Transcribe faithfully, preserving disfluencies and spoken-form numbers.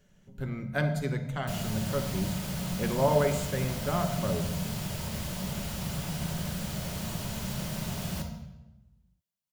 can empty the cache and the cookies, it'll always stay in dark mode.